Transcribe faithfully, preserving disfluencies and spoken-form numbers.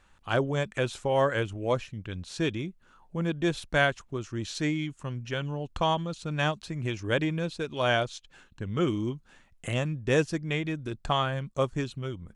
I went as far as Washington City, when a dispatch was received from General Thomas announcing his readiness at last to move, and designated the time of his movement.